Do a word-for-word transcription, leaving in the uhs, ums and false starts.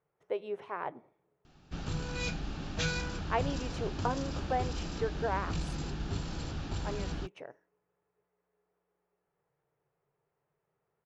that you've had. I need you to unclench your grasp on your future.